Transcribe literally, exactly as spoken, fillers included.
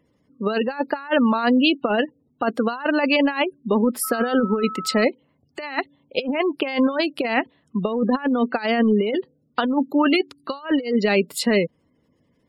वर्गाकार मांगी पर पतवार लगेनाइ बहुत सरल होइत छै, तें एहन कैनोय के बौद्धा नौकायन लेल अनुकूलित क लेल जाइत छै।